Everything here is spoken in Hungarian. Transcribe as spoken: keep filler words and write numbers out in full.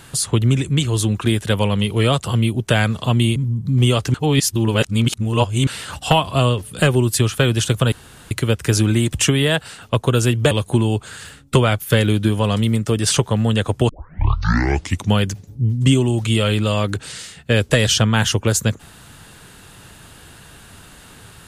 Az, hogy mi, mi hozunk létre valami olyat, ami után, ami miatt ha az evolúciós fejlődésnek van egy következő lépcsője, akkor az egy bealakuló, továbbfejlődő valami, mint ahogy ezt sokan mondják a pot, akik majd biológiailag teljesen mások lesznek,